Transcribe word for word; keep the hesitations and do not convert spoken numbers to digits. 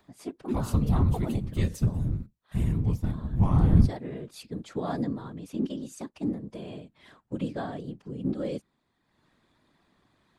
슬픈 마음이 한꺼번에 들었어. 내가 여자를 지금 좋아하는 마음이 생기기 시작했는데 우리가 이 무인도에